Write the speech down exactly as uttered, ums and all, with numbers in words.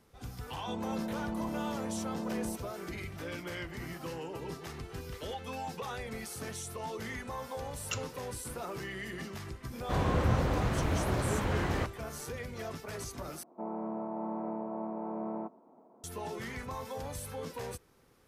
Ama kako naša prespa nigde ne vido, od ubajni se što ima Gospod ostavil, na ovaj što se velika zemlja prespa, što ima Gospod ostavil.